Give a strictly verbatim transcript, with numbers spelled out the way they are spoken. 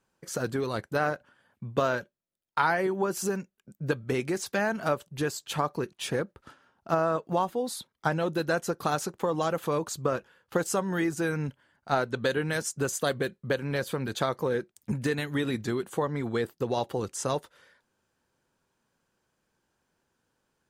I do it like that. But I wasn't the biggest fan of just chocolate chip uh, waffles. I know that that's a classic for a lot of folks, but for some reason, uh, the bitterness, the slight bit bitterness from the chocolate didn't really do it for me with the waffle itself.